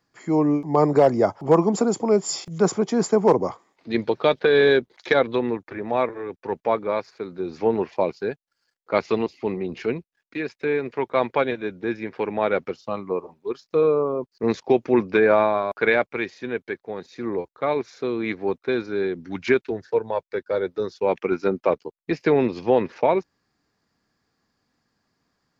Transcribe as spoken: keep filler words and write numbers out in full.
fiul Mangalia. Vă rugăm să ne spuneți despre ce este vorba. Din păcate, chiar domnul primar propagă astfel de zvonuri false, ca să nu spun minciuni. Este într-o campanie de dezinformare a persoanelor în vârstă, în scopul de a crea presiune pe Consiliul Local să îi voteze bugetul în forma pe care dânsul a prezentat-o. Este un zvon fals.